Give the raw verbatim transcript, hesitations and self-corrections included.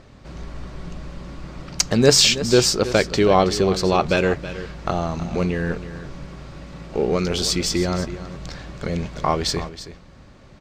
And this and this, this effect too obviously looks a lot better um, when you're when there's a C C on it. I mean, obviously.